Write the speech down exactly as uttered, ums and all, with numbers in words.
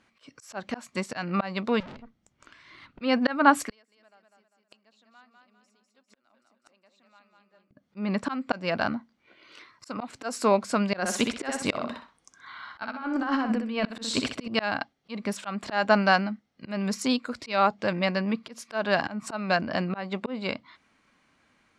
sarkastiskt än Majeboy. Medlemmarna slet mellan sitt engagemang i musikgruppen och sitt engagemang i den militanta delen, som ofta såg som deras viktigaste jobb. Amanda hade mer försiktiga yrkesframträdanden med musik och teater med en mycket större ensemble än Majeboy.